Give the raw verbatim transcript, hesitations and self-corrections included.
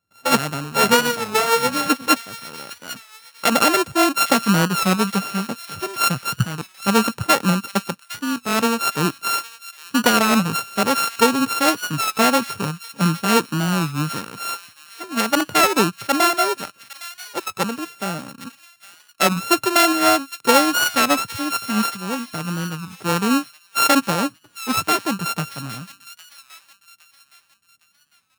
An unemployed sophomore decided to have a Kimsex party at his apartment at the Peabody Estate. He got on his fetish dating site and started to invite more users. I'm having a party. Come on over. It's gonna be fun. A fifty-nine-year-old gay status police constable by the name of Gordon Semple responded to Stefano.